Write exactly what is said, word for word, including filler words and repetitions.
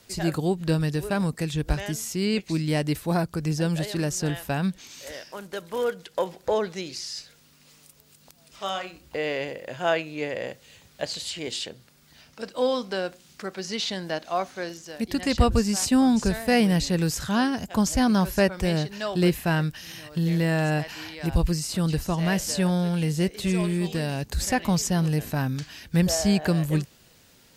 C'est des groupes d'hommes et de femmes auxquels je participe, où il y a des fois que des hommes, je suis la seule femme. Et toutes les propositions que fait Inachel Usra concernent en fait les femmes. Le, les propositions de formation, les études, tout ça concerne les femmes. Même si, comme vous le